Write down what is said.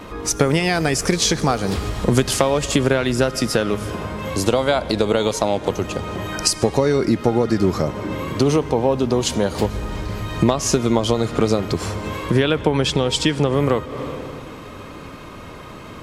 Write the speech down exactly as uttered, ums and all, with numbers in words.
spełnienia najskrytszych marzeń, wytrwałości w realizacji celów, zdrowia i dobrego samopoczucia, spokoju i pogody ducha, dużo powodu do uśmiechu, masy wymarzonych prezentów, wiele pomyślności w nowym roku.